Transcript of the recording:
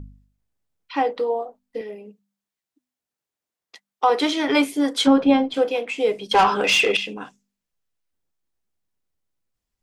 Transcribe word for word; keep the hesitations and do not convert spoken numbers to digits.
太多，对。哦，就是类似秋天，秋天去也比较合适，是吗？